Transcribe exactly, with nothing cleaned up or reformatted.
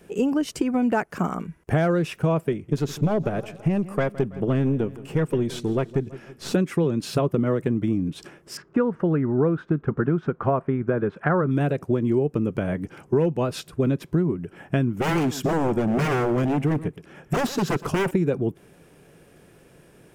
English Tea Room dot com. Parish Coffee is a small batch, handcrafted blend of carefully selected Central and South American beans, skillfully roasted to produce a coffee that is aromatic when you open the bag, robust when it's brewed, and very smooth and mellow when you drink it. This is a coffee that will